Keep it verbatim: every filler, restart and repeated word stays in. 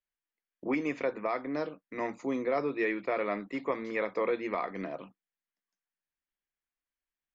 Winifred Wagner non fu in grado di aiutare l'antico ammiratore di Wagner.